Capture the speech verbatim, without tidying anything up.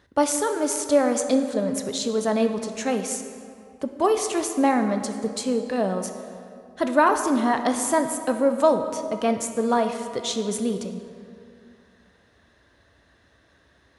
By some mysterious influence which she was unable to trace, the boisterous merriment of the two girls had roused in her a sense of revolt against the life that she was leading.